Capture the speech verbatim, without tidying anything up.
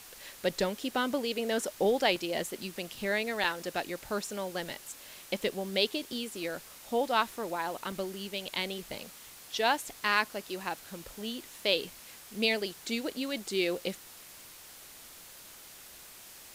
But don't keep on believing those old ideas that you've been carrying around about your personal limits. If it will make it easier, hold off for a while on believing anything. Just act like you have complete faith. Merely do what you would do if